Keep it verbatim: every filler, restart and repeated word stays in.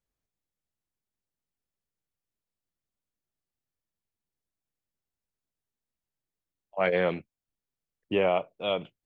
I am. Yeah. Um,